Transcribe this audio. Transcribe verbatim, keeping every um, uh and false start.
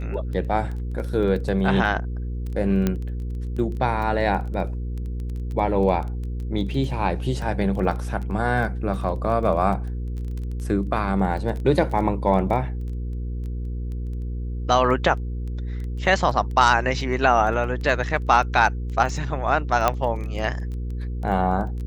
เก็ตป่ะก็คือจะมีเป็นดูปลาเลยอ่ะแบบวาโลอ่ะมีพี่ชายพี่ชายเป็นคนรักสัตว์มากแล้วเขาก็แบบว่าซื้อปลามาใช่ไหมรู้จักปลามังกรป่ะเรารู้จักแค่สองสามปลาในชีวิตเราอะเรารู้จักแต่แค่ปลากัดปลาแซลมอนปลากระพงเงี้ยอ่า